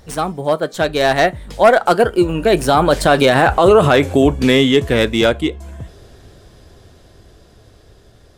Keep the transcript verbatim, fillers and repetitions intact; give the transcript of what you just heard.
Exam बहुत अच्छा गया है। और अगर उनका एग्ज़ाम अच्छा गया है, अगर हाई कोर्ट ने ये कह दिया कि